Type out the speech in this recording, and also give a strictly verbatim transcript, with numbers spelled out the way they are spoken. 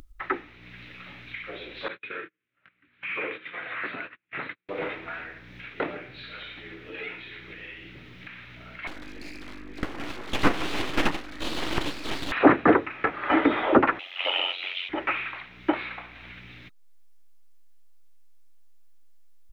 present secretary. Whatever matter you'd like to discuss with you relating to